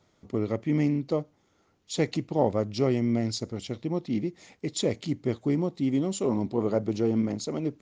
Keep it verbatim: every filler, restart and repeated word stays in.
dopo il rapimento c'è chi prova gioia immensa per certi motivi e c'è chi per quei motivi non solo non proverebbe gioia immensa, ma